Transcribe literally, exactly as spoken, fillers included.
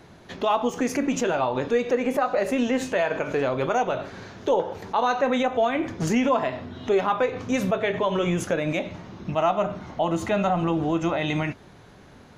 तो आप उसको इसके पीछे लगाओगे, तो एक तरीके से आप ऐसी लिस्ट तैयार करते जाओगे, बराबर। तो अब आते हैं भैया पॉइंट जीरो है, तो यहाँ पे इस बकेट को हम लोग यूज करेंगे, बराबर, और उसके अंदर हम लोग वो जो एलिमेंट